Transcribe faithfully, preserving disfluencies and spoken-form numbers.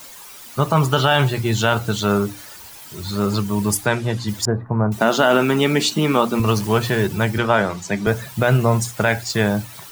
No tam zdarzają się jakieś żarty, że, że żeby udostępniać i pisać komentarze, ale my nie myślimy o tym rozgłosie nagrywając, jakby będąc w trakcie